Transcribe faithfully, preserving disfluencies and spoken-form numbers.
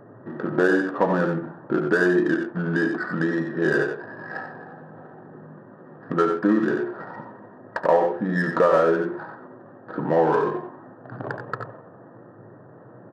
Today's coming, today is literally here. Let's do this. I'll see you guys tomorrow.